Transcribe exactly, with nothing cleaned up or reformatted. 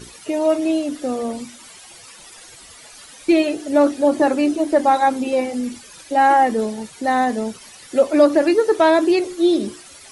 Qué bonito. Sí, los, los servicios se pagan bien. Claro, claro. Lo- los servicios se pagan bien y